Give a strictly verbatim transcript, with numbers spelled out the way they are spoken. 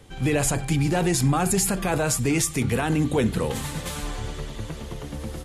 de las actividades más destacadas de este gran encuentro.